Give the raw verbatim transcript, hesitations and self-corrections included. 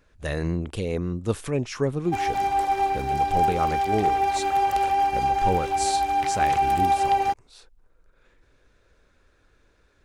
Then came the French Revolution and the Napoleonic Wars, and the poets sang new songs.